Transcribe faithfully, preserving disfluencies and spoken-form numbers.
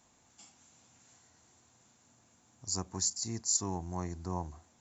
запусти цу мой дом